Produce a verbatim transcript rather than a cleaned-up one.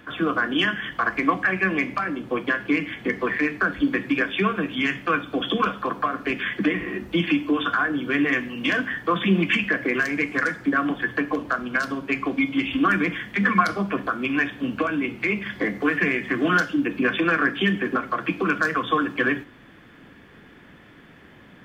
ciudadanía para que no caigan en pánico, ya que eh, pues estas investigaciones y estas posturas por parte de científicos a nivel eh, mundial no significa que el aire que respiramos esté contaminado de COVID diecinueve. Sin embargo, pues también es puntualmente, eh, pues eh, según las investigaciones recientes, las partículas aerosoles que de